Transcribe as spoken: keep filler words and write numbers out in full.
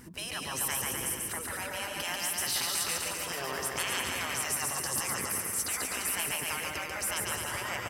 Beatable segments from premium gifts to show-scooping floors and irresistible desserts. Start by saving thirty-three percent with Prime.